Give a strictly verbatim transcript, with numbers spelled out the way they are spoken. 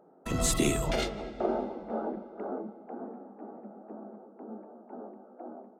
can steal.